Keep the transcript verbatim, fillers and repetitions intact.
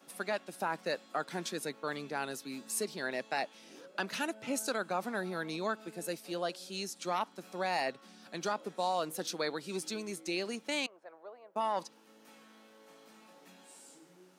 forget the fact that our country is like burning down as we sit here in it, but I'm kind of pissed at our governor here in New York because I feel like he's dropped the thread and dropped the ball in such a way where he was doing these daily things and really involved.